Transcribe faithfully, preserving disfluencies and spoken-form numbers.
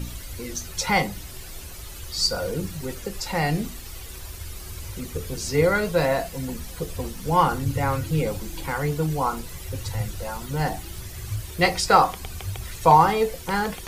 is ten. So with the ten, we put the zero there and we put the one down here. We carry the one, the ten down there. Next up, five and